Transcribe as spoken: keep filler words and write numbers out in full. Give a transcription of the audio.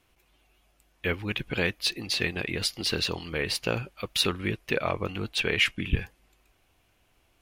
Er wurde bereits in seiner ersten Saison Meister, absolvierte aber nur zwei Spiele.